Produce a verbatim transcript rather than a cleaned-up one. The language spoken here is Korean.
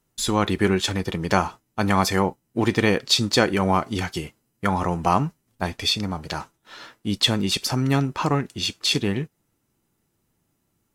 뉴스와 리뷰를 전해드립니다. 안녕하세요. 우리들의 진짜 영화 이야기, 영화로운 밤, 나이트 시네마입니다. 이천이십삼년 팔월 이십칠일